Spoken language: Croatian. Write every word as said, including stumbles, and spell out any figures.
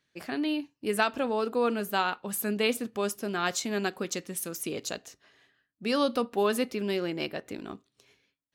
prehrani je zapravo odgovorno za osamdeset posto načina na koji ćete se osjećati. Bilo to pozitivno ili negativno.